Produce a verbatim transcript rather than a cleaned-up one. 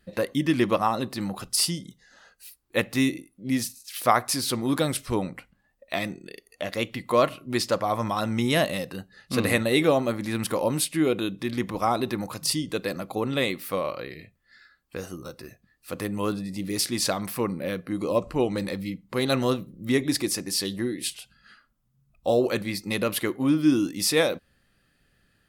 der i det liberale demokrati, at det faktisk som udgangspunkt er, en, er rigtig godt, hvis der bare var meget mere af det. Så mm. det handler ikke om, at vi ligesom skal omstyrte det liberale demokrati, der danner grundlag for, øh, hvad hedder det, for den måde, de vestlige samfund er bygget op på, men at vi på en eller anden måde virkelig skal tage det seriøst, og at vi netop skal udvide især